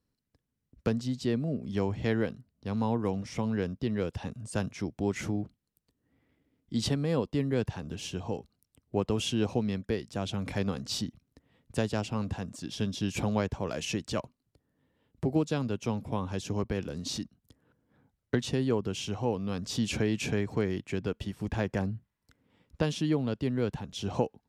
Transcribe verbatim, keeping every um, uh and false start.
本集节目由 Heron 羊毛绒双人电热毯赞助播出。以前没有电热毯的时候，我都是厚棉被加上开暖气，再加上毯子甚至穿外套来睡觉。不过这样的状况还是会被冷醒，而且有的时候暖气吹一吹会觉得皮肤太干。但是用了电热毯之后，